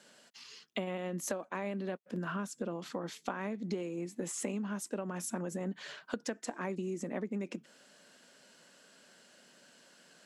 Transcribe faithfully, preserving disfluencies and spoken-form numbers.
And so I ended up in the hospital for five days, the same hospital my son was in, hooked up to I Vs and everything they could